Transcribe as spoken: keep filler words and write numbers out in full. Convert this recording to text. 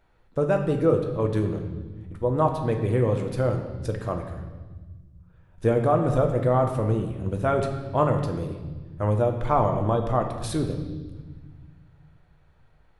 "Though that be good, O Dúnmhain, it will not make the heroes return," said Connachar. "They are gone without regard for me, and without honour to me, and without power on my part to pursue them."